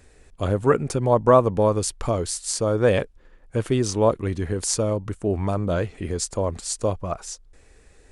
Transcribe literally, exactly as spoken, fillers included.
I have written to my brother by this post so that, if he is likely to have sailed before Monday, he has time to stop us.